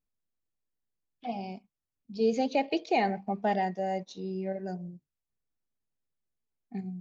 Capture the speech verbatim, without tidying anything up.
É, dizem que é pequeno comparado a de Orlando.